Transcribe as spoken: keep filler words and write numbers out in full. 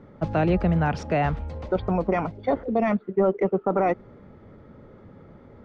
Наталья Каминарская. То, что мы прямо сейчас собираемся делать, это собрать